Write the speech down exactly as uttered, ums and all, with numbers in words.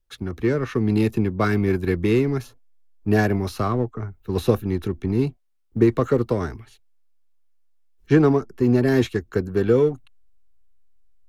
mokslinio prierašo minėtini baimė ir drebėjimas, nerimo sąvoka, filosofiniai trupiniai bei pakartojimas. Žinoma, tai nereiškia, kad vėliau